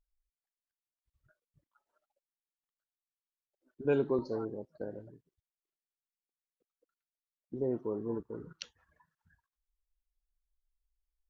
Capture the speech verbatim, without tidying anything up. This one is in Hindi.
बिल्कुल सही बात कह रहे हैं। बिल्कुल बिल्कुल।